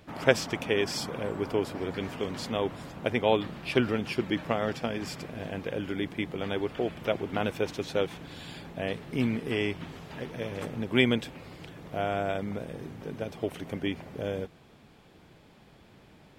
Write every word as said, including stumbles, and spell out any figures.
pressed the case uh, with those who would have influence. Now, I think all children should be prioritised uh, and elderly people, and I would hope that would manifest itself uh, in a, a an agreement um, that hopefully can be uh,